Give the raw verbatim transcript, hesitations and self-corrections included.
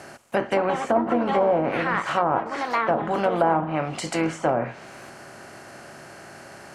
But there was something there in his heart that wouldn't allow him to do so.